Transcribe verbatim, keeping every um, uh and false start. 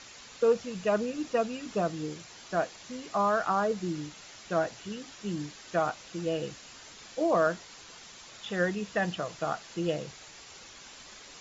Go to w w w dot priv dot g c dot c a or charity central dot c a.